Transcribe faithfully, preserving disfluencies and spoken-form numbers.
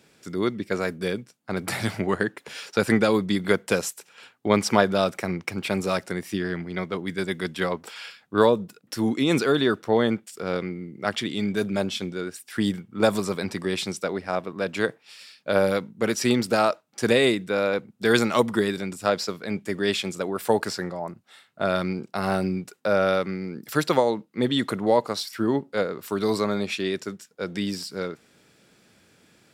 to do it because I did, and it didn't work. So I think that would be a good test. Once my dad can can transact on Ethereum, we know that we did a good job. Rod, to Ian's earlier point, um, actually Ian did mention the three levels of integrations that we have at Ledger. Uh, but it seems that today the there is an upgrade in the types of integrations that we're focusing on. Um, and um, first of all, maybe you could walk us through, uh, for those uninitiated, uh, these uh,